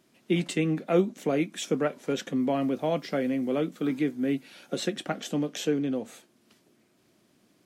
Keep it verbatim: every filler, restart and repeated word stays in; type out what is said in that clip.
Eating oat flakes for breakfast combined with hard training will hopefully give me a six-pack stomach soon enough.